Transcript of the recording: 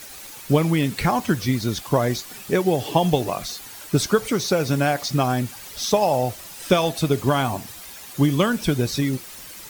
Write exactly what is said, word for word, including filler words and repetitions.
When we encounter Jesus Christ, it will humble us. The scripture says in Acts nine, Saul fell to the ground. We learn through this he